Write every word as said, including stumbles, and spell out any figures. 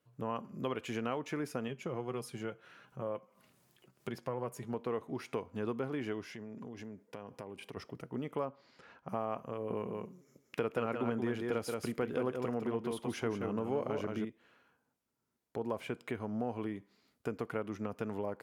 No a dobre, čiže naučili sa niečo? Hovoril si, že uh, pri spaľovacích motoroch už to nedobehli, že už im, už im tá, tá loď trošku tak unikla. A uh, teda ten, ten argument, argument je, že teraz, teraz v prípade elektromobilov to skúšajú na novo a že by podľa všetkého mohli tentokrát už na ten vlak